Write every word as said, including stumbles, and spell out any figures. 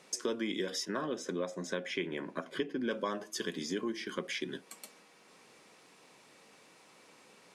Склады и арсеналы, согласно сообщениям, открыты для банд, терроризирующих общины.